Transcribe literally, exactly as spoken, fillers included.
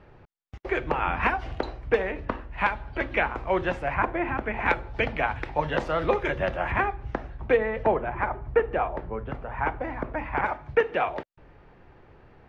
Look at my happy, happy guy. Oh, just a happy, happy, happy guy. Oh, just a look at that, a happy, oh, the happy dog. Oh, just a happy, happy, happy dog.